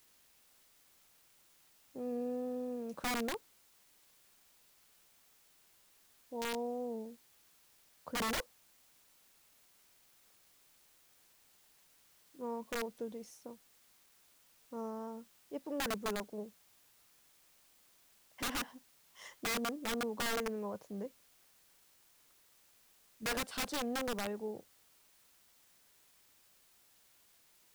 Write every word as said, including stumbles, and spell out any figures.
음, 그랬나? 어, 그랬나? 어, 그런 옷들도 있어. 아, 예쁜 걸 입으려고. 나는? 나는 뭐가 어울리는 것 같은데? 내가 자주 입는 거 말고,